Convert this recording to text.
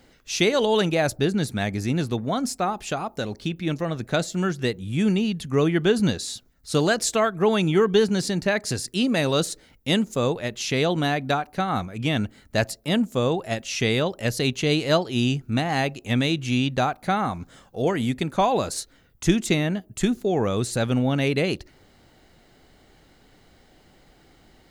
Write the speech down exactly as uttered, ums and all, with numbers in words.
Shale Oil and Gas Business Magazine is the one-stop shop that'll keep you in front of the customers that you need to grow your business. So let's start growing your business in Texas. Email us, info at shale mag dot com. Again, that's info at shale, S H A L E, mag, M A G dot com. Or you can call us, two one zero, two four zero, seven one eight eight.